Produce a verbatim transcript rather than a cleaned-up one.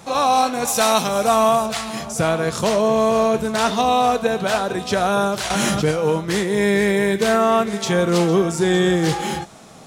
بان صحرا سر خود نهاده بر کف به امید آن که روزی